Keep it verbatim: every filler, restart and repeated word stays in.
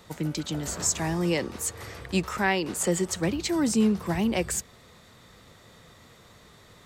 of Indigenous Australians. Ukraine says it's ready to resume grain exports